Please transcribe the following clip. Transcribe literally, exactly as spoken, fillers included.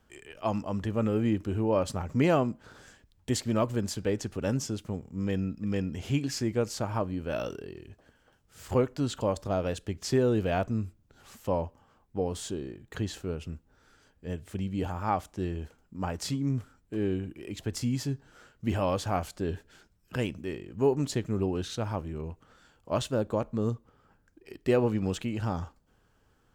Om, om det var noget, vi behøver at snakke mere om, det skal vi nok vende tilbage til på et andet tidspunkt, men, men helt sikkert så har vi været øh, frygtet, skråstreg, respekteret i verden for vores øh, krigsførsel. At, fordi vi har haft øh, maritim øh, ekspertise, vi har også haft øh, rent øh, våbenteknologisk, så har vi jo også været godt med. Der, hvor vi måske har